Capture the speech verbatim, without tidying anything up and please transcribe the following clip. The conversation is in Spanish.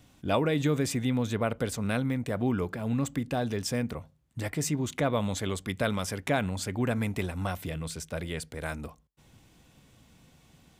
Laura y yo decidimos llevar personalmente a Bullock a un hospital del centro, ya que si buscábamos el hospital más cercano, seguramente la mafia nos estaría esperando.